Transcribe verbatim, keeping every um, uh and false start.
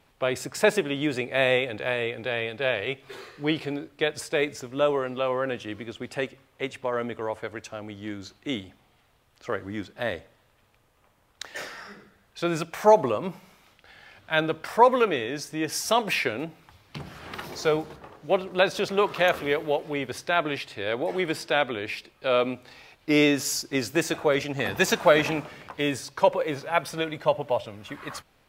by successively using A and A and A and A, we can get states of lower and lower energy because we take h bar omega off every time we use E. Sorry, we use A. So there's a problem, and the problem is the assumption. So what, let's just look carefully at what we've established here. What we've established um, is, is this equation here. This equation is, copper, is absolutely copper bottomed. It's